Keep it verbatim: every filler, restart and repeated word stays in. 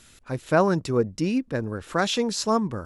I fell into a deep and refreshing slumber.